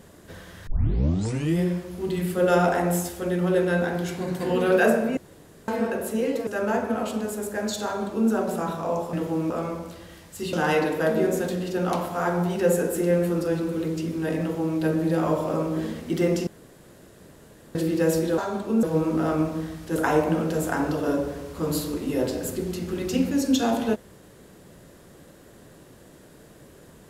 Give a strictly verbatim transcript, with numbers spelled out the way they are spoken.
Wie Rudi Völler einst von den Holländern angespuckt wurde. Und also wie er erzählt, da merkt man auch schon, dass das ganz stark mit unserem Fach auch wiederum ähm, sich leidet, weil wir uns natürlich dann auch fragen, wie das Erzählen von solchen kollektiven Erinnerungen dann wieder auch ähm, identifiziert, wie das wieder mit unserem ähm, das eine und das andere konstruiert. Es gibt die Politikwissenschaftler,